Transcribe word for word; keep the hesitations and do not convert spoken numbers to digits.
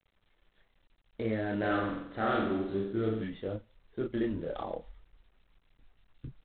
Er nahm zahllose Hörbücher für Blinde auf.